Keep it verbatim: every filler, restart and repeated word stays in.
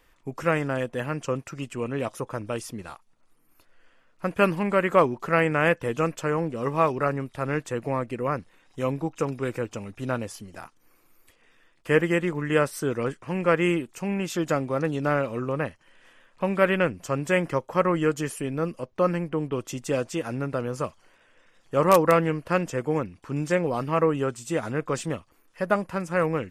우크라이나에 대한 전투기 지원을 약속한 바 있습니다. 한편 헝가리가 우크라이나에 대전차용 열화 우라늄탄을 제공하기로 한 영국 정부의 결정을 비난했습니다. 게르게리 굴리아스 러, 헝가리 총리실 장관은 이날 언론에 헝가리는 전쟁 격화로 이어질 수 있는 어떤 행동도 지지하지 않는다면서 열화 우라늄탄 제공은 분쟁 완화로 이어지지 않을 것이며 해당 탄 사용을